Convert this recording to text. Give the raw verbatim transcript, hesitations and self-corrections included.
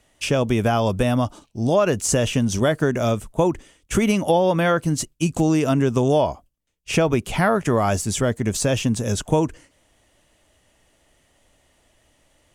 Shelby of Alabama lauded Sessions' record of, quote, treating all Americans equally under the law. Shelby characterized this record of Sessions as, quote,